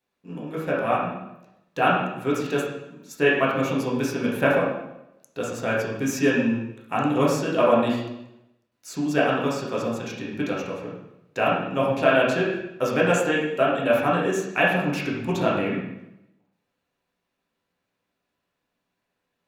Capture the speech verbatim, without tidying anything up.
Ungefähr braten. Dann würze ich das Steak manchmal schon so 'n bisschen mit Pfeffer, dass es halt so 'n bisschen anröstet, aber nicht zu sehr anröstet, weil sonst entstehen Bitterstoffe. Dann noch 'n kleiner Tipp: Also, wenn das Steak dann in der Pfanne ist, einfach 'n Stück Butter nehmen